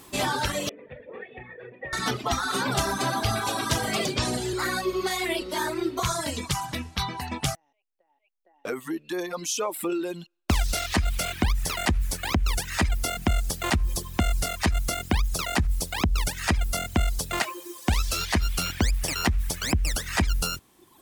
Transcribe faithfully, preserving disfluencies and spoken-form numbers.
American boy. Every day I'm shuffling.